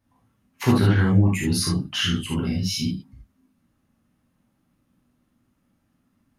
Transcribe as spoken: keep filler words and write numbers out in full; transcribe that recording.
负责人物角色制作联系